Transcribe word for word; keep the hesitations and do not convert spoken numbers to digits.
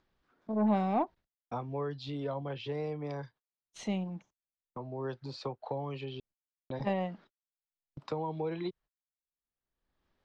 Aham. Amor de alma gêmea. Sim. Amor do seu cônjuge, né? É. Então o amor, ele